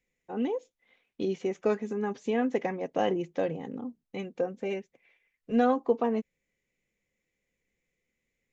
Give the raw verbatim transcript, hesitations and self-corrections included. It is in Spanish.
opciones, y si escoges una opción se cambia toda la historia, ¿no? Entonces, no ocupan